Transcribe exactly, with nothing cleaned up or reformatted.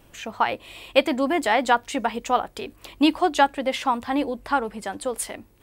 হয় এতে ডুবে যায় যাত্রীবাহী ট্রলারটি নিখোঁজ যাত্রীদের সন্ধানে উদ্ধার অভিযান চলছে